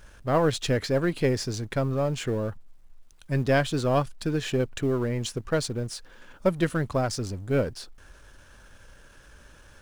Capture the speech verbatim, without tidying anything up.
Bowers checks every case as it comes on shore and dashes off to the ship to arrange the precedence of different classes of goods.